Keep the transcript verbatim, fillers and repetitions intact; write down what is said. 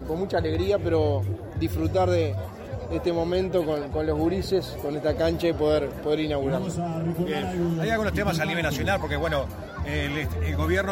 Con mucha alegría, pero disfrutar de este momento con, con los gurises, con esta cancha y poder, poder inaugurar. Bien. Hay algunos temas a nivel nacional, porque bueno, el, el gobierno